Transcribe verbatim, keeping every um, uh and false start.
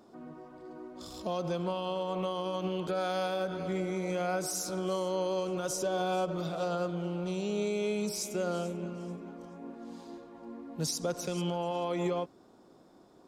خادمان آنقدر بی اصل و نسب هم نیستن، نسبت ما یا